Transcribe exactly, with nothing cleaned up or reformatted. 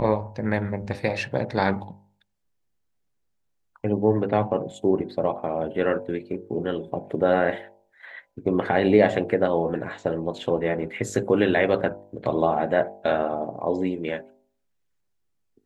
اه تمام، ما تدافعش بقى، اطلع على الجون. الهجوم بتاعه كان أسطوري بصراحة، جيرارد بيكي الجون اللي حطه ده. يمكن مخليه عشان كده هو من أحسن الماتشات، يعني تحس كل اللعيبة كانت مطلعة أداء آه عظيم يعني.